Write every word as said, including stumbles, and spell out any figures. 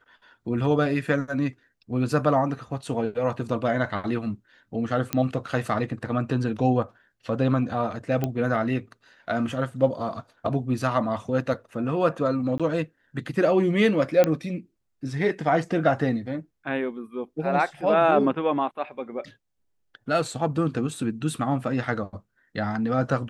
واللي هو بقى ايه فعلا ايه. وبالذات بقى لو عندك اخوات صغيره هتفضل بقى عينك عليهم، ومش عارف مامتك خايفه عليك انت كمان تنزل جوه، فدايما آه، هتلاقي ابوك بينادي عليك. آه، مش عارف بابا آه، ابوك بيزعق مع اخواتك، فاللي هو تبقى الموضوع ايه بالكتير قوي يومين وهتلاقي الروتين زهقت فعايز ترجع تاني فاهم. ايوه بالظبط، لكن على عكس الصحاب بقى اما دول، تبقى مع صاحبك بقى. لا الصحاب دول انت بص بتدوس معاهم في اي حاجه، يعني بقى تاخدوا